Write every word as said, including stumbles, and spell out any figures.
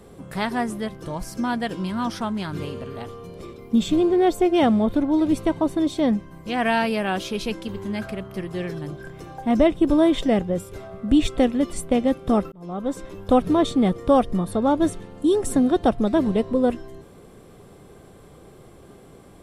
Кагазdir, тосмадыр, миңа ошамыйан дейбирлер. Нишигинде нерсеге мотор болуп истеп калсын ишин? Яра, яра, шешек кибитине кирип түрдүрүрмүн. Ә бәлки булай эшләрбез. Биш төрле төстәге торт алабыз, тортма эченә тортма салабыз, иң соңгы тортмада бүләк булыр.